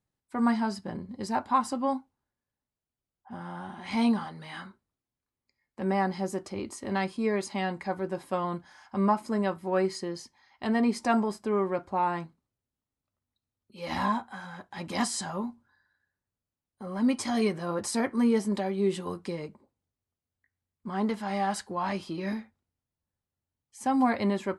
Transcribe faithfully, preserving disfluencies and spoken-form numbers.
For my husband. Is that possible? Uh, hang on, ma'am. The man hesitates, and I hear his hand cover the phone, a muffling of voices, and then he stumbles through a reply. Yeah, uh, I guess so. Let me tell you, though, it certainly isn't our usual gig. Mind if I ask why here? Somewhere in his reply